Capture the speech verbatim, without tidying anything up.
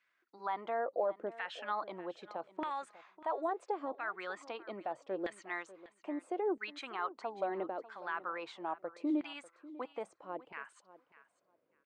lender or professional in Wichita Falls that wants to help our real estate investor listeners consider reaching out to learn about collaboration opportunities with this podcast.